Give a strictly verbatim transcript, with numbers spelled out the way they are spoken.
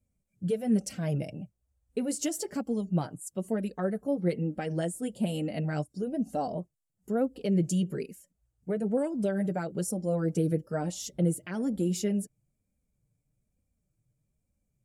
Given the timing, it was just a couple of months before the article written by Leslie Kean and Ralph Blumenthal broke in The Debrief, where the world learned about whistleblower David Grush and his allegations